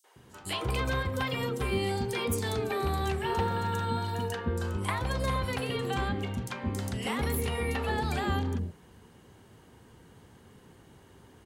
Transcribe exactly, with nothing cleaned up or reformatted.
Think about what you will be tomorrow. Never, never give up. Never fear you will love.